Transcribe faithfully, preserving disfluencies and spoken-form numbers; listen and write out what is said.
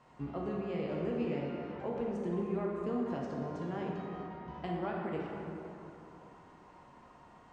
Olivier Olivier opens the New York Film Festival tonight. And rock critic